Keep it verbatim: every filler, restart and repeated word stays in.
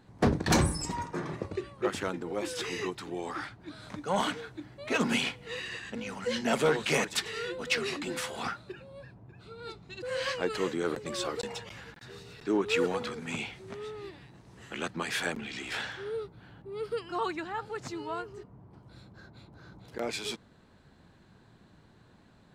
Russia and the West will go to war. Go on, kill me, and you will never get what you're looking for. I told you everything, Sergeant. Do what you want with me, and let my family leave. Go, you have what you want. Gosh, this is